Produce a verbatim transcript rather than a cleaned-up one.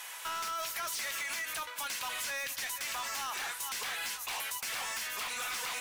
Cause shaking it up and bouncing, Jesse Bamba.